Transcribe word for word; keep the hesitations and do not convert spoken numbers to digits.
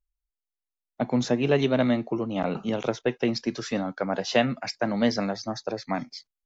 Aconseguir l'alliberament colonial i el respecte institucional que mereixem està només en les nostres mans.